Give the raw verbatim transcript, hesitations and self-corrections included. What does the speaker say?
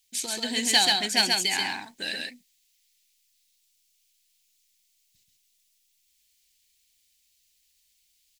说完就很想很想家，对。